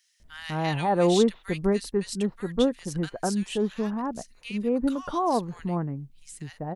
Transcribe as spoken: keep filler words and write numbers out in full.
I had, I had a wish, wish to break, to break this Mister Birch of his unsocial habits, and gave him a call this morning, he said.